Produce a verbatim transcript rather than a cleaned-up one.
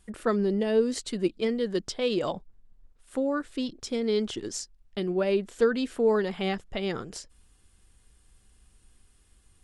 from the nose to the end of the tail, four feet ten inches, and weighed thirty-four and a half pounds.